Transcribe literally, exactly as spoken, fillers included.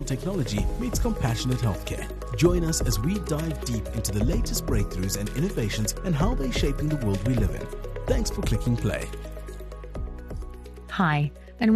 Technology meets compassionate healthcare. Join us as we dive deep into the latest breakthroughs and innovations and how they're shaping the world we live in. Thanks for clicking play. Hi, and